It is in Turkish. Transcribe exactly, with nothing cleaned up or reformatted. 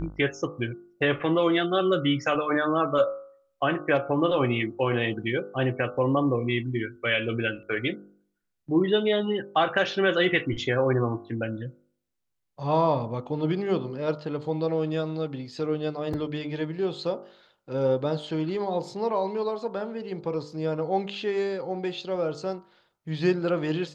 fiyatı satılıyor. Telefonda oynayanlarla bilgisayarda oynayanlar da aynı platformda da oynay- oynayabiliyor. Aynı platformdan da oynayabiliyor. Bayağı lobiden söyleyeyim. Bu yüzden yani arkadaşlarım biraz ayıp etmiş ya oynamamak için bence. Aa bak onu bilmiyordum. Eğer telefondan oynayanla bilgisayar oynayan aynı lobiye girebiliyorsa e, ben söyleyeyim alsınlar, almıyorlarsa ben vereyim parasını. Yani on kişiye on beş lira versen yüz elli lira verirsin.